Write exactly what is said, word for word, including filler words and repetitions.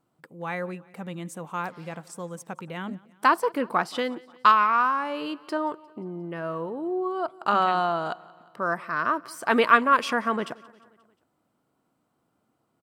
Why are we coming in so hot? We got to slow this puppy down? That's a good question. I don't know. Okay. Uh, perhaps. I mean, I'm not sure how much